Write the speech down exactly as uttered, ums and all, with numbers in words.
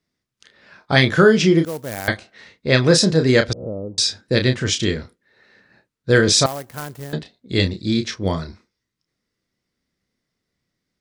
I encourage you to go back and listen to the episodes that interest you. There is solid content in each one.